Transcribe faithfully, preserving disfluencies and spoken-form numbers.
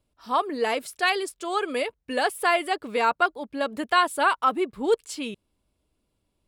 हम लाइफस्टाइल स्टोरमे प्लस साइजक व्यापक उपलब्धतासँ अभिभूत छी।